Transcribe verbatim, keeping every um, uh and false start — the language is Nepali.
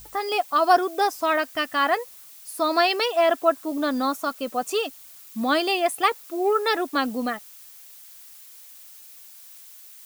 विमानले अवरुद्ध सडकका कारण समयमै एयरपोर्ट पुग्न नसकेपछि मैले यसलाई पूर्ण रूपमा गुमाएँ।